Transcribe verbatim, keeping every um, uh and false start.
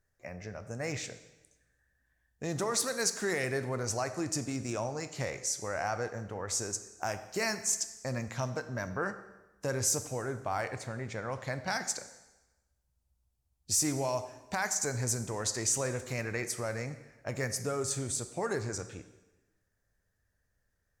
engine of the nation. The endorsement is created what is likely to be the only case where Abbott endorses against an incumbent member that is supported by Attorney General Ken Paxton. You see, while Paxton has endorsed a slate of candidates running against those who supported his appeal,